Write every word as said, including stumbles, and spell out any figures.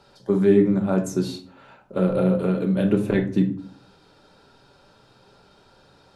zu bewegen, halt sich äh, äh, im Endeffekt die